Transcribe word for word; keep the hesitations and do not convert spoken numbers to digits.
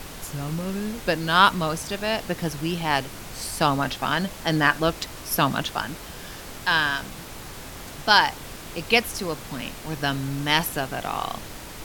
some of it, but not most of it, because we had so much fun, and that looked so much fun. Um, but it gets to a point where the mess of it all